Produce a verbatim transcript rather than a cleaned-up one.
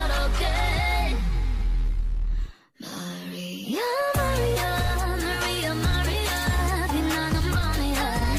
okay. Maria, Maria, Maria, Maria, 빛나는 밤이야.